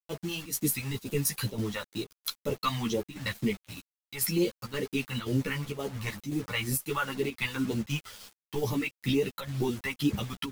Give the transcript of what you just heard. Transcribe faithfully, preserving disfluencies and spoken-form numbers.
नहीं है कि इसकी सिग्निफिकेंस खत्म हो जाती है, पर कम हो जाती है डेफिनेटली। इसलिए अगर एक डाउन ट्रेंड के बाद गिरती हुई प्राइसेस के बाद अगर एक कैंडल बनती तो हम एक क्लियर कट बोलते हैं कि अब तो